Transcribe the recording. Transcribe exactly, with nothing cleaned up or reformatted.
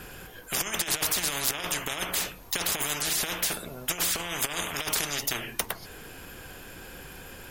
Rue des Artisans Arts du Bac, quatre-vingt-dix-sept, deux cent vingt La Trinité.